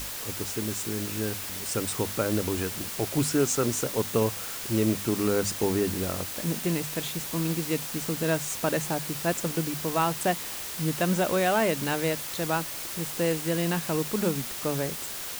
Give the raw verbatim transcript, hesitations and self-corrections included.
A to si myslím, že jsem schopen, nebo že pokusil jsem se o to jim tuhle zpověď dát. Ty nejstarší vzpomínky z dětství jsou teda z padesátých let, z období po válce. Mě tam zaujala jedna věc, třeba, že jste jezdili na chalupu do Vítkovic